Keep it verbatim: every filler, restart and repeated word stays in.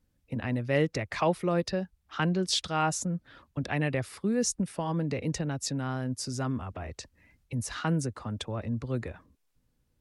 in eine Welt der Kaufleute, Handelsstraßen und einer der frühesten Formen der internationalen Zusammenarbeit, ins Hansekontor in Brügge.